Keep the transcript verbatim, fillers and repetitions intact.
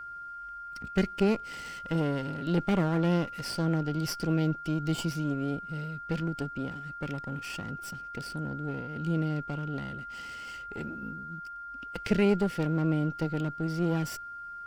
perché eh, le parole sono degli strumenti decisivi eh, per l'utopia e per la conoscenza, che sono due linee parallele. Eh, credo fermamente che la poesia